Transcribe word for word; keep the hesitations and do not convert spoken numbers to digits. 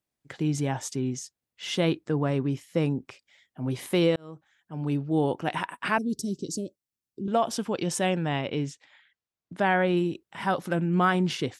Ecclesiastes shape the way we think and we feel and we walk? Like, how, how do we take it? So lots of what you're saying there is very helpful and mind shifting.